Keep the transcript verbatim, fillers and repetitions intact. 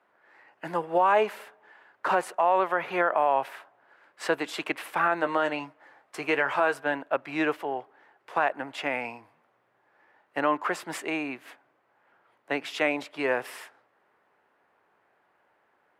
And the wife cuts all of her hair off so that she could find the money to get her husband a beautiful platinum chain. And on Christmas Eve, they exchange gifts.